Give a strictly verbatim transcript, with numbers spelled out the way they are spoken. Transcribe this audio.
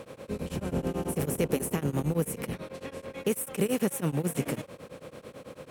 Se você pensar numa música, escreva essa música.